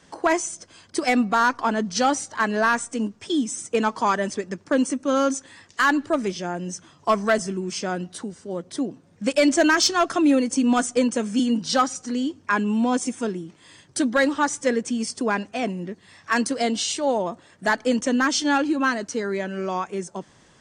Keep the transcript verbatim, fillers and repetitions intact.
quest to embark on a just and lasting peace in accordance with the principles and provisions of Resolution two forty-two. The international community must intervene justly and mercifully to bring hostilities to an end and to ensure that international humanitarian law is upheld.